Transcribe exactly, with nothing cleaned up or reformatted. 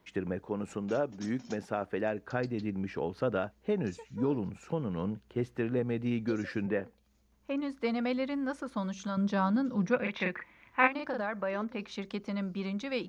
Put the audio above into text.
Geliştirme konusunda büyük mesafeler kaydedilmiş olsa da henüz yolun sonunun kestirilemediği görüşünde. Henüz denemelerin nasıl sonuçlanacağının ucu açık. Her ne kadar BioNTech şirketinin birinci ve